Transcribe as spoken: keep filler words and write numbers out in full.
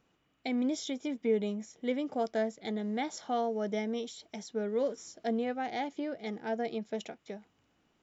administrative buildings living quarters and a mess hall were damaged as were roads a nearby airfield and other infrastructure